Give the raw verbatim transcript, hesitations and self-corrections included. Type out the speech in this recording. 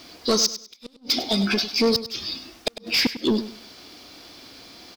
was detained and refused entry in